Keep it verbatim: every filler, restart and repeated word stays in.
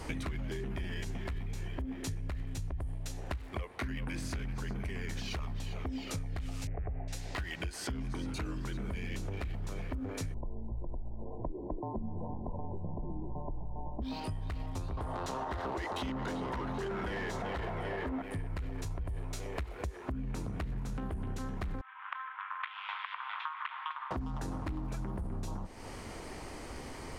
between the end. No creed is segregation. Creed is self-determinate. We keep it moving in.